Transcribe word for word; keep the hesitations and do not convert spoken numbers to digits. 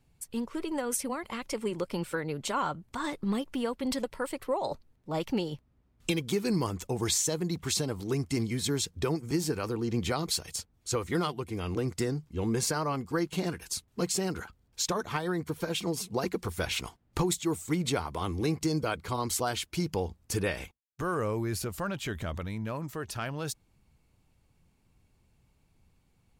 including those who aren't actively looking for a new job, but might be open to the perfect role, like me. In a given month, over seventy percent of LinkedIn users don't visit other leading job sites. So if you're not looking on LinkedIn, you'll miss out on great candidates, like Sandra. Start hiring professionals like a professional. Post your free job on linkedin.com slash people today. Burrow is a furniture company known for timeless...